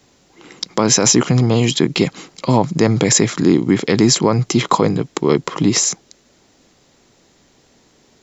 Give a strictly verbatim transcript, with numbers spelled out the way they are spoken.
but subsequently managed to get all of them back safely, with at least one thief caught in the by police.